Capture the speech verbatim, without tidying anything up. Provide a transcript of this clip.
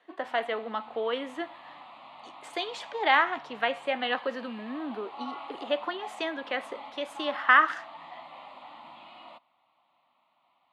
tenta fazer alguma coisa sem esperar que vai ser a melhor coisa do mundo e, e reconhecendo que, essa, que esse errar